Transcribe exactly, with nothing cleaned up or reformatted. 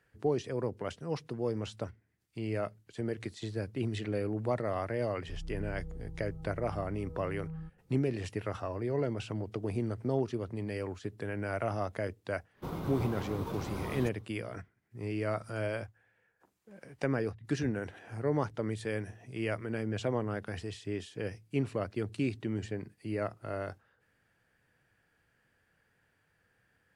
pois eurooppalaisten ostovoimasta ja se merkitsi sitä, että ihmisillä ei ollut varaa reaalisesti enää käyttää rahaa niin paljon. Nimellisesti rahaa oli olemassa, mutta kun hinnat nousivat, niin ei ollut sitten enää rahaa käyttää muihin asioihin kuin siihen energiaan. Ja ää, tämä johti kysynnän romahtamiseen ja me näimme samanaikaisesti siis inflaation kiihtymisen ja ää,